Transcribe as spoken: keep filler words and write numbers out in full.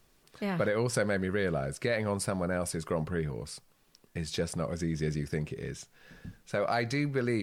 Yeah. But it also made me realise getting on someone else's Grand Prix horse is just not as easy as you think it is. So I do believe